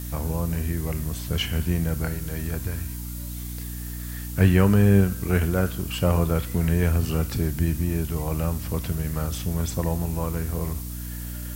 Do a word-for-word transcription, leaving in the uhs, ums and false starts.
اخوانه والمستشهدین بین یدیه. ایام رحلت شهادتگونه حضرت بی بی دو عالم فاطمه معصومه سلام الله علیها رو